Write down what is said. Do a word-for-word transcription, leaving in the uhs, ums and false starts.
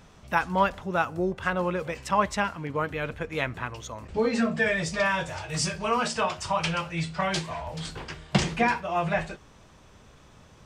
That might pull that wall panel a little bit tighter and we won't be able to put the end panels on. The reason I'm doing this now, Dad, is that when I start tightening up these profiles, the gap that I've left at